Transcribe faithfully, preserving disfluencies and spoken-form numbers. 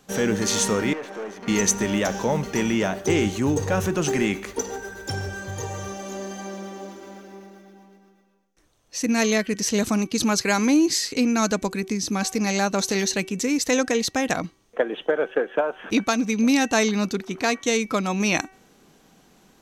ενδιαφέρουσες ιστορίες στο ες μπι ες τελεία κομ τελεία έι γιου κάθετος Greek. Στην άλλη άκρη της τηλεφωνικής μας γραμμής είναι ο ανταποκριτής μας στην Ελλάδα, ο Στέλιος Ρακιτζή. Στέλιο, καλησπέρα. Καλησπέρα σε εσάς. Η πανδημία, τα ελληνοτουρκικά και η οικονομία.